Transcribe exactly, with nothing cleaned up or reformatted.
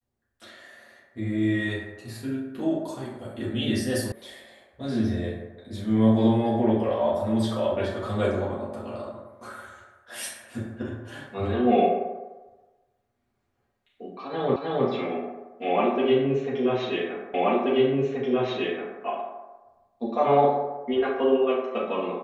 ええ、ってすると、海外いや、いいですね、そのマジで、自分は子供の頃から、あ、金持ちか、ぐらいしか考えてこなかったから。まあでも、お金持ち、金持ちも、もう割と現実的だし、なんか、もう割と現実的だし、なんか、他のみんな子供が言ってた頃の